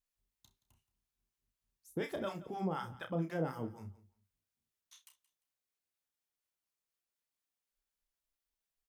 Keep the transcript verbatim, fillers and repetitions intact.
Sai ka ɗan koma ta ɓangaren hagu.